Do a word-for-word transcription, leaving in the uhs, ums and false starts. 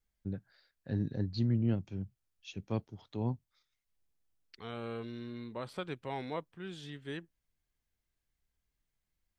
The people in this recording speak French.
elle, elle diminue un peu. Je sais pas pour toi. Euh, bah, ça dépend. Moi, plus j'y vais,